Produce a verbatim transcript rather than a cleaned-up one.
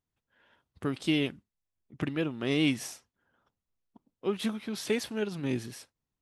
Porque o primeiro mês, eu digo que os seis primeiros meses.